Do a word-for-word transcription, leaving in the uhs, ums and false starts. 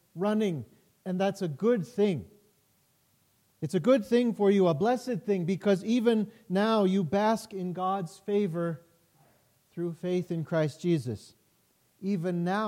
running, and that's a good thing. It's a good thing for you, a blessed thing, because even now you bask in God's favor through faith in Christ Jesus. Even now